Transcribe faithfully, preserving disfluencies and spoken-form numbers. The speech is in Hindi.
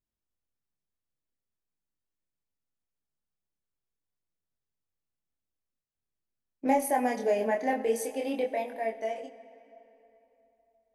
मैं समझ गई, मतलब बेसिकली डिपेंड करता है।